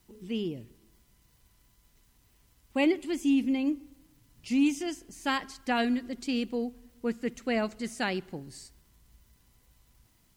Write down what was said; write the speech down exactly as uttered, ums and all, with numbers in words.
there. When it was evening, Jesus sat down at the table with the twelve disciples.